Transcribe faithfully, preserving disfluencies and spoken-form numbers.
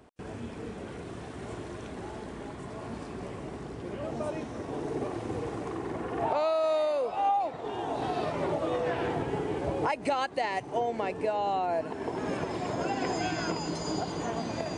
Oh! I got that. Oh my God.